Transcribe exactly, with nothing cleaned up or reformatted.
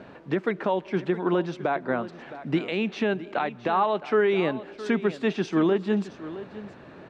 Different cultures, different religious backgrounds. The ancient idolatry and superstitious religions,